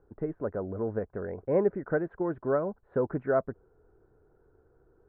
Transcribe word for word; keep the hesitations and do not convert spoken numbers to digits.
It tastes like a little victory. And if your credit scores grow, so could your opportunity.